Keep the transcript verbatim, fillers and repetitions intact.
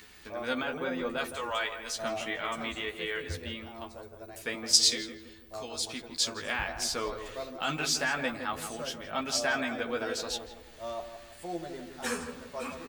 No matter whether you're left or right in this country, our media here is being pumped things to cause people to react. So understanding how fortunate, understanding that whether it's us.